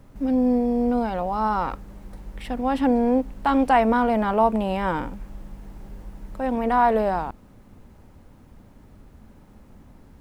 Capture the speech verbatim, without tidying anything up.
มันเหนื่อยแล้วว่าฉันว่าฉันตั้งใจมากเลยนะรอบนี้อ่ะก็ยังไม่ได้เลยอ่ะ